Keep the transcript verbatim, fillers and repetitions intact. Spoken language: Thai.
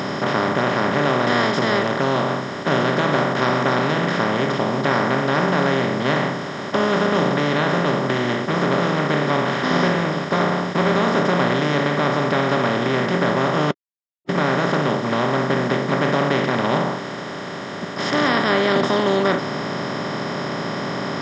อาหารการอาหารให้เราได้ใช่ไหมแล้วก็เออแล้วก็แบบทำตามเงื่อนไขของด่านนั้นๆอะไรอย่างเงี้ยเออสนุกดีนะสนุกดีรู้สึกว่าเออมันเป็นความมันเป็นก็มันเป็นความรู้สึกสมัยเรียนเป็นความทรงจำสมัยเรียนที่แบบว่าเออที่มาก็สนุกเนาะมันเป็นเด็กมันเป็นตอนเด็กอะเนาะใช่ค่ะอย่างของหนูแบบ